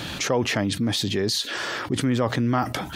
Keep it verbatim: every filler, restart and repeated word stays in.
control change messages, which means I can map